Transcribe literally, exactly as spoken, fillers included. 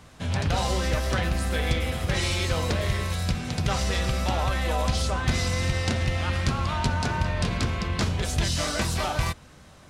And all your friends, they fade away, nothing more your shine. It's Nicholas Love.